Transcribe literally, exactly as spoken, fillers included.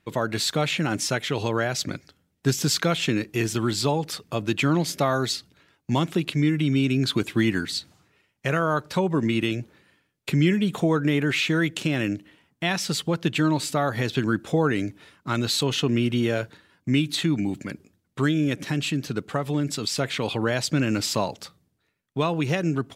of our discussion on sexual harassment. This discussion is the result of the Journal Star's monthly community meetings with readers. At our October meeting, Community Coordinator Sherry Cannon asked us what the Journal Star has been reporting on the social media Me Too movement, bringing attention to the prevalence of sexual harassment and assault. Well, we hadn't reported